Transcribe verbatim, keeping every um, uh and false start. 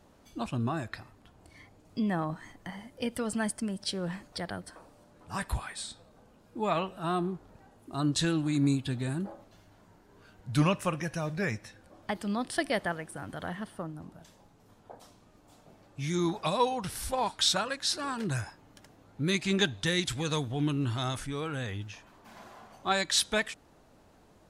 Not on my account. No. Uh, it was nice to meet you, Gerald. Likewise. Well, um, until we meet again. Do not forget our date. I do not forget, Alexander. I have phone number. You old fox, Alexander. Making a date with a woman half your age. I expect